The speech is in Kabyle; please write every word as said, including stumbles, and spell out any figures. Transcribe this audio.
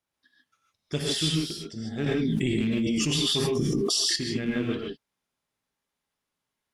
Tafsut temhel, igenni yeččuṣṣed seg idanaben.